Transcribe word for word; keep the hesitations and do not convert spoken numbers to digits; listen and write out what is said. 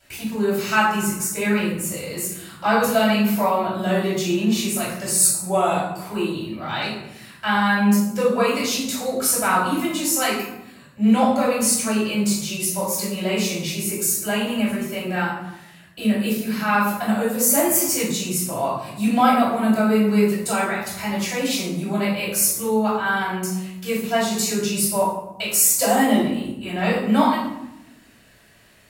people who have had these experiences. I was learning from Lola Jean. She's like the squirt queen, right? And the way that she talks about even just like not going straight into G-spot stimulation, she's explaining everything that, you know, if you have an oversensitive G-spot, you might not want to go in with direct penetration. You want to explore and give pleasure to your G-spot externally, you know, not